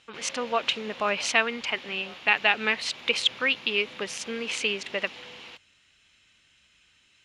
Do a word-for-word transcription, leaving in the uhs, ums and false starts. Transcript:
was still watching the boy so intently that that most discreet youth was suddenly seized with a